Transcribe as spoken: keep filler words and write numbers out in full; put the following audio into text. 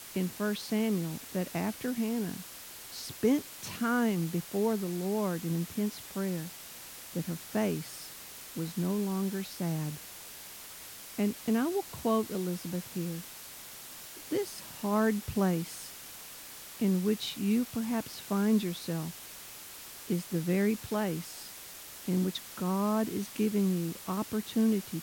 in First Samuel that after Hannah spent time before the Lord in intense prayer, that her face was no longer sad. And, and I will quote Elizabeth here. This hard place in which you perhaps find yourself is the very place in which God is giving you opportunity